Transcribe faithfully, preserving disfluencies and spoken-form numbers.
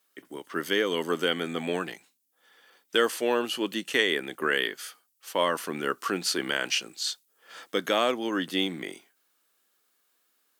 It will prevail over them in the morning. Their forms will decay in the grave, far from their princely mansions. But God will redeem me.